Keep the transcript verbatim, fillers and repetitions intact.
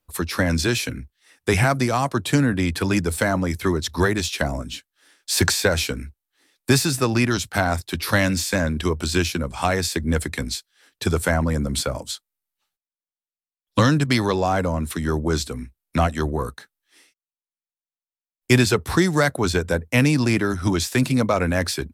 for transition, they have the opportunity to lead the family through its greatest challenge, succession. This is the leader's path to transcend to a position of highest significance to the family and themselves. Learn to be relied on for your wisdom, not your work. It is a prerequisite that any leader who is thinking about an exit